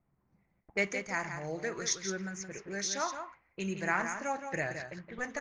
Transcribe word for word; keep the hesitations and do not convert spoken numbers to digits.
Dit het herhaalde oorstromings veroorsaak en die Brandstraatbrug in